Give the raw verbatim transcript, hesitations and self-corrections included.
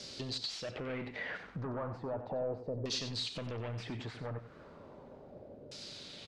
to separate the ones who have terrorist ambitions from the ones who just want to